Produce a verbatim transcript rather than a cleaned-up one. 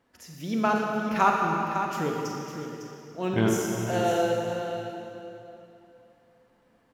wie man Karten card trippt. Und ja. äh,